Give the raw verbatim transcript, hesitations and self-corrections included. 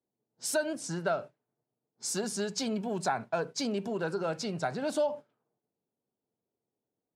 升值的实时进一步展呃进一步的这个进展，就是说